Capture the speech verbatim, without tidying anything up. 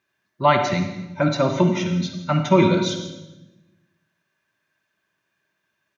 lighting, hotel functions and toilets.